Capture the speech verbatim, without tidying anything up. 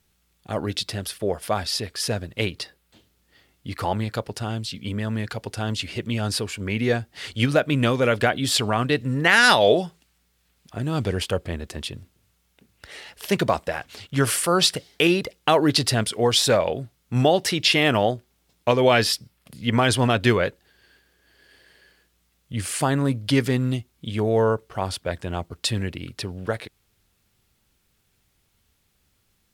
Outreach attempts four, five, six, seven, eight. You call me a couple times. You email me a couple times. You hit me on social media. You let me know that I've got you surrounded. Now, I know I better start paying attention. Think about that. Your first eight outreach attempts or so, multi-channel, otherwise you might as well not do it. You've finally given your prospect an opportunity to recognize